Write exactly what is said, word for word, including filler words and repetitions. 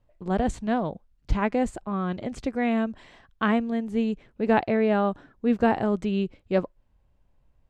let us know. Tag us on Instagram. I'm Lindsay. We got Ariel. We've got L D. You have